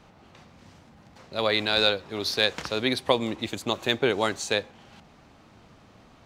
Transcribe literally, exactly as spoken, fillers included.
That way you know that it will set. So the biggest problem, if it's not tempered, it won't set.